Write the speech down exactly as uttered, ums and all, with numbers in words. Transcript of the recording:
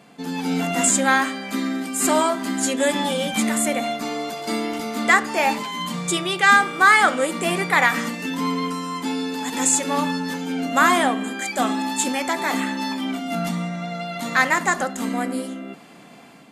私はそう自分に言い聞かせる。だって君が前を向いているから。私も前を向くと決めたから。あなたと共に